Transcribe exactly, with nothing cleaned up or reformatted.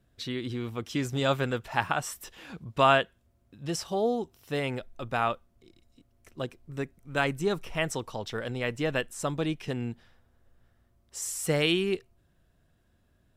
you, you've accused me of in the past. But this whole thing about like the the idea of cancel culture and the idea that somebody can say